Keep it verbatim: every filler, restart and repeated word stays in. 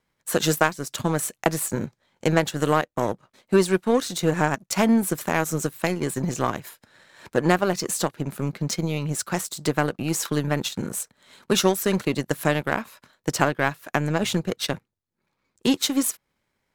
such as that of Thomas Edison, inventor of the light bulb, who is reported to have had tens of thousands of failures in his life, but never let it stop him from continuing his quest to develop useful inventions, which also included the phonograph, the telegraph, and the motion picture. Each of his